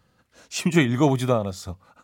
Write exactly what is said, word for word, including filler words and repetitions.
심지어 읽어보지도 않았어.